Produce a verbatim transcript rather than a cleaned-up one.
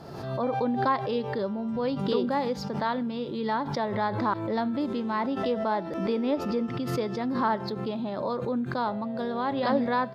और उनका एक मुंबई के डूंगा अस्पताल में इलाज चल रहा था। लंबी बीमारी के बाद दिनेश जिंदगी से जंग हार चुके हैं और उनका मंगलवार या कल रात